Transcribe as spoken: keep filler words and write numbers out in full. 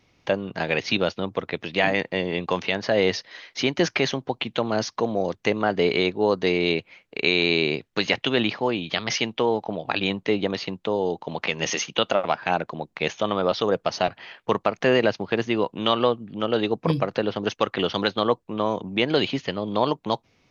tan agresivas, ¿no? Porque pues ya en, en confianza es, sientes que es un poquito más como tema de ego, de, eh, pues ya tuve el hijo y ya me siento como valiente, ya me siento como que necesito trabajar, como que esto no me va a sobrepasar. Por parte de las mujeres digo, no lo, no lo digo por Sí, parte de los hombres porque los hombres no lo, no, bien lo dijiste, ¿no? No lo, no